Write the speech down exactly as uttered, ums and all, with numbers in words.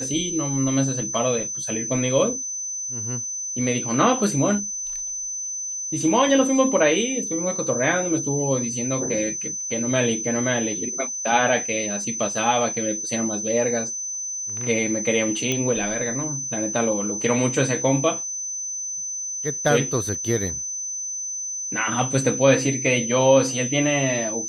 así, no, no me haces el paro de pues, salir conmigo hoy. Uh-huh. Y me dijo, no, pues Simón. Y Simón, ya nos fuimos por ahí, estuvimos cotorreando, me estuvo diciendo que, que, que no me que no me alimentara, que así pasaba, que me pusieran más vergas, uh-huh. que me quería un chingo y la verga, ¿no? La neta, lo, lo quiero mucho ese compa. ¿Qué tanto sí. se quieren? No, pues te puedo decir que yo, si él tiene,